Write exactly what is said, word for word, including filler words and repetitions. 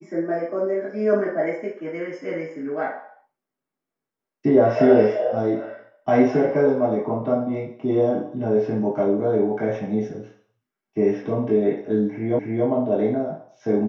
El Malecón del Río me parece que debe ser ese lugar. Sí, así es. Ahí, ahí cerca del malecón también queda la desembocadura de Boca de Cenizas, que es donde el río, río Magdalena se